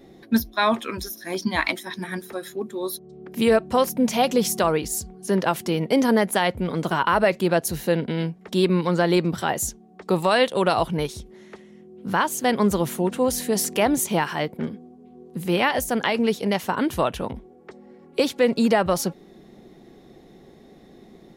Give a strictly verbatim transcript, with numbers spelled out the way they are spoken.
missbraucht und es reichen ja einfach eine Handvoll Fotos. Wir posten täglich Stories, sind auf den Internetseiten unserer Arbeitgeber zu finden, geben unser Leben preis. Gewollt oder auch nicht. Was, wenn unsere Fotos für Scams herhalten? Wer ist dann eigentlich in der Verantwortung? Ich bin Ida Bosse.